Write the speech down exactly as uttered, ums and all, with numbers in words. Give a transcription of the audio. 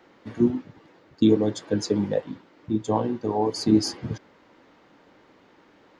Drew Theological Seminary, he joined the Overseas Mission.